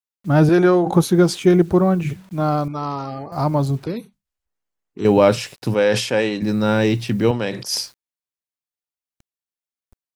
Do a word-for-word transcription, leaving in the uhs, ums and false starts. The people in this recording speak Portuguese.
Mas ele eu consigo assistir ele por onde? Na, na Amazon tem? Eu acho que tu vai achar ele na H B O Max.